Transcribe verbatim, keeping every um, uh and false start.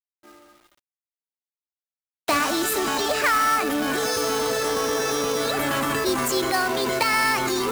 大好きハニーいちごみたいに